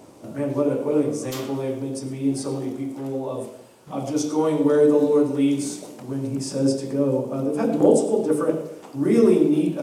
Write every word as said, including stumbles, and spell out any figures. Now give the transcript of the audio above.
Man, what, a, what an example they've been to me and so many people of, of just going where the Lord leads when He says to go. Uh, they've had multiple different really neat